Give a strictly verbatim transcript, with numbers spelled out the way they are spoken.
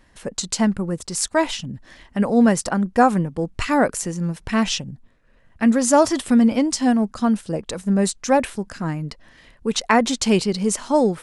to temper with discretion an almost ungovernable paroxysm of passion, and resulted from an internal conflict of the most dreadful kind, which agitated his whole